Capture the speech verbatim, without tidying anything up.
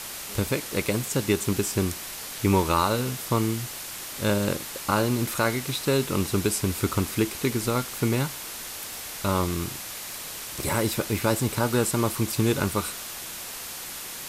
Perfekt, ergänzt, hat jetzt ein bisschen die Moral von äh, allen in Frage gestellt und so ein bisschen für Konflikte gesorgt, für mehr. Ähm, ja, ich, ich weiß nicht, Kaguya-sama funktioniert einfach